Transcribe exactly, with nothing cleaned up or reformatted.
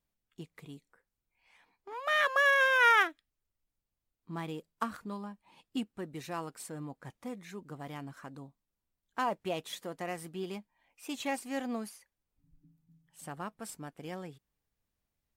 и крик. «Мама!» Мари ахнула и побежала к своему коттеджу, говоря на ходу. «Опять что-то разбили. Сейчас вернусь». Сова посмотрела